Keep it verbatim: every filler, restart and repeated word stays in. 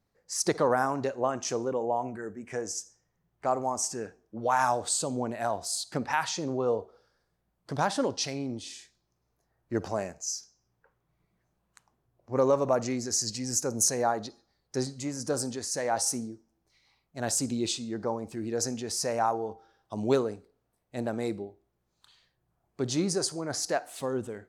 Stick around at lunch a little longer because God wants to wow someone else. Compassion will, compassion will change your plans. What I love about Jesus is Jesus doesn't say, I, does, Jesus doesn't just say, I see you and I see the issue you're going through. He doesn't just say, I will, I'm willing and I'm able. But Jesus went a step further